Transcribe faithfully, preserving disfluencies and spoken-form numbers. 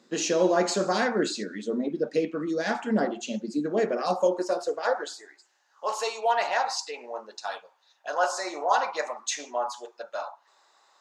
the show like Survivor Series or maybe the pay-per-view after Night of Champions, either way, but I'll focus on Survivor Series. Let's say you want to have Sting win the title, and let's say you want to give him two months with the belt.